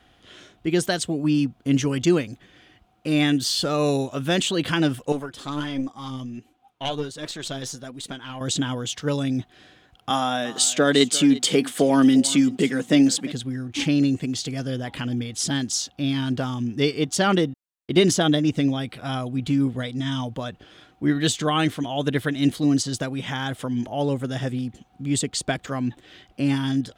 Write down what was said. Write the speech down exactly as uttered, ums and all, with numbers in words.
because that's what we enjoy doing. And so eventually, kind of over time, um, all those exercises that we spent hours and hours drilling uh, started to take form into bigger things because we were chaining things together that kind of made sense. And um, it, it sounded, it didn't sound anything like uh, we do right now, but we were just drawing from all the different influences that we had from all over the heavy music spectrum and